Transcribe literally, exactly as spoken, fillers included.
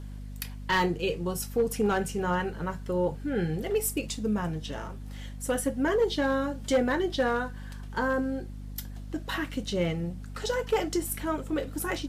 and it was fourteen ninety-nine, and I thought, hmm, let me speak to the manager. So I said, manager, dear manager, um, the packaging, could I get a discount from it, because I actually